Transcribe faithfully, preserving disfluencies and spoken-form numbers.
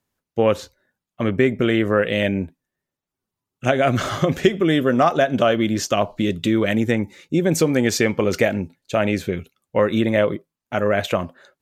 but I'm a big believer in, like, I'm a big believer in not letting diabetes stop you do anything, even something as simple as getting Chinese food or eating out at a restaurant.